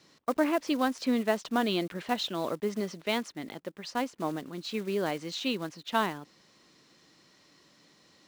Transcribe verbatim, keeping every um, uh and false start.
Or perhaps he wants to invest money in professional or business advancement at the precise moment when she realizes she wants a child.